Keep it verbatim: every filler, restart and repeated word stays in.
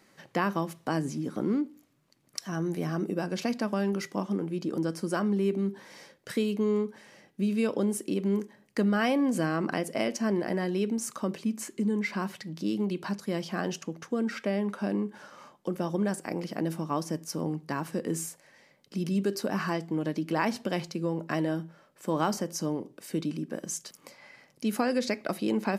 Darauf basieren. Ähm, wir haben über Geschlechterrollen gesprochen und wie die unser Zusammenleben prägen, wie wir uns eben gemeinsam als Eltern in einer Lebenskomplizinnenschaft gegen die patriarchalen Strukturen stellen können und warum das eigentlich eine Voraussetzung dafür ist, die Liebe zu erhalten oder die Gleichberechtigung eine Voraussetzung für die Liebe ist. Die Folge steckt auf jeden Fall